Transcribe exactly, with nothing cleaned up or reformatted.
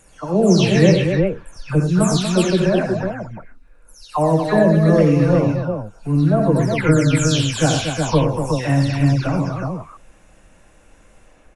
Oh, Jay, but not such a bad one. Our friend Murray Hill will never return to the set, quote, and, and,